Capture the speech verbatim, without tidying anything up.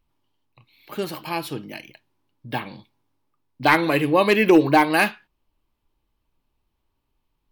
เครื่องซักผ้าส่วนใหญ่อะดังดังหมายถึงว่าไม่ได้โด่งดังนะ